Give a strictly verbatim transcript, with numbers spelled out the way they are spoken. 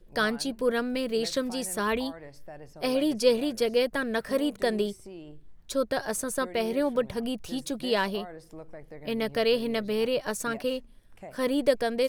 कांचीपुरम में रेशम जी साड़ी अहिड़ी जहिड़ी जॻहि तां न ख़रीद कंदी, छो त असां सां पहिरियों बि ठगी थी चुकी आहे। इन करे हिन भेरे असां खे ख़रीद कंदे